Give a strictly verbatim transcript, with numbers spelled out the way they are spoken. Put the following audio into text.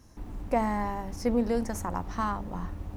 แกฉันมีเรื่องจะสารภาพว่ะ